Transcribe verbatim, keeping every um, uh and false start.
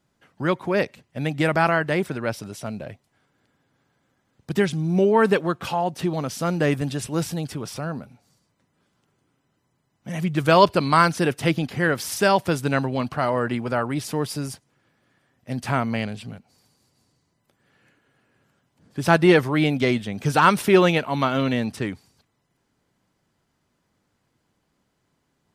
real quick and then get about our day for the rest of the Sunday. But there's more that we're called to on a Sunday than just listening to a sermon. Man, have you developed a mindset of taking care of self as the number one priority with our resources and time management? This idea of re-engaging, because I'm feeling it on my own end too.